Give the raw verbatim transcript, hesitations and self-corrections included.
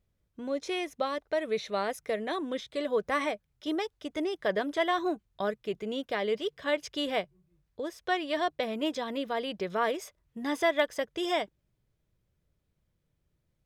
मुझे इस बात पर विश्वास करना मुश्किल होता है कि मैं कितने कदम चला हूँ और कितनी कैलोरी खर्च की है। उस पर यह पहने जाने वाली डिवाइस नज़र रख सकती है।